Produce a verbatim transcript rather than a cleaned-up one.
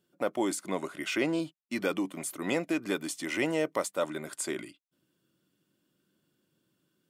на поиск новых решений и дадут инструменты для достижения поставленных целей.